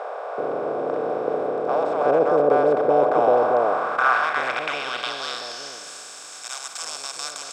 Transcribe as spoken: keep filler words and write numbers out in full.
Also had enough basketball going on.